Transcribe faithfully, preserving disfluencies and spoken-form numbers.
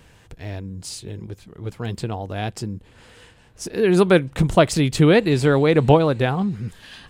and and with with rent and all that, and there's a little bit of complexity to it. Is there a way to boil it down?